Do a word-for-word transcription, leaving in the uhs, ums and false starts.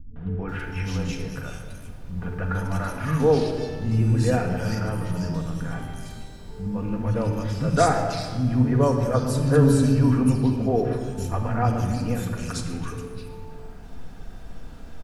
Больше человека. Когда Корморан шел, земля дрожала под его ногами. Он нападал на стада и убивал сразу целую дюжину быков, а баранов несколько дюжин.